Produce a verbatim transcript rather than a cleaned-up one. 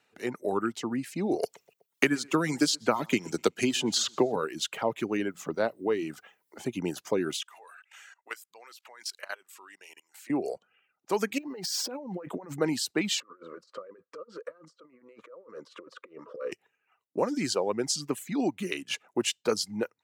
in order to refuel. It is during this docking that the patient's score is calculated for that wave. I think he means player score, with bonus points added for remaining fuel. Though the game may sound like one of many space shooters of its time, it does add some unique elements to its gameplay. One of these elements is the fuel gauge, which does not,